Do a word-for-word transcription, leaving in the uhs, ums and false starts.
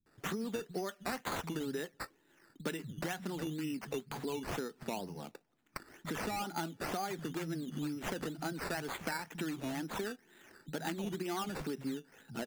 prove it or exclude it, but it definitely needs a closer follow-up. So, Sean, I'm sorry for giving you such an unsatisfactory answer, but I need to be honest with you. Uh,